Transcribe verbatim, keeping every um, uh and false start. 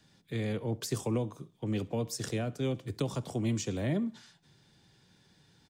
או פסיכולוג או מרפאות פסיכיאטריות בתוך התחומים שלהם,